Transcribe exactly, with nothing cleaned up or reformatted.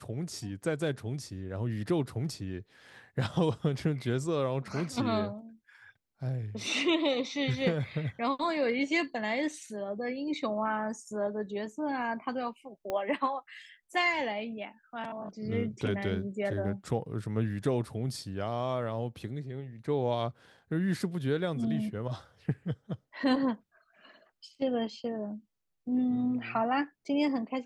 重启，再再重启，然后宇宙重启，然后这种角色然后重启，哎，是是是，然后有一些本来死了的英雄啊，死了的角色啊，他都要复活，然后再来演，啊，我其实挺难理解的。嗯、对对，这个重什么宇宙重启啊，然后平行宇宙啊，遇事不决量子力学嘛。嗯、是的，是的，嗯，嗯好啦，今天很开心。